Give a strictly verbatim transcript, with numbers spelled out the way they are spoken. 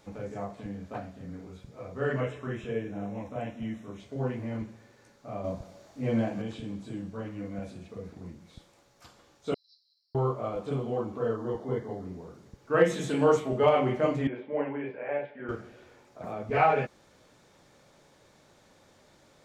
I take the opportunity to thank him. It was uh, very much appreciated, and I want to thank you for supporting him uh, in that mission to bring you a message both weeks. So, uh, to the Lord in prayer, real quick over the word. Gracious and merciful God, we come to you this morning. We just ask your uh, guidance.